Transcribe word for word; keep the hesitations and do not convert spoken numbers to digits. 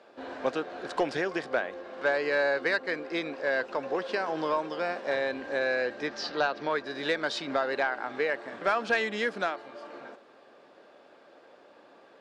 Want het, het komt heel dichtbij. Wij uh, werken in uh, Cambodja onder andere en uh, dit laat mooi de dilemma's zien waar we daar aan werken. Waarom zijn jullie hier vanavond?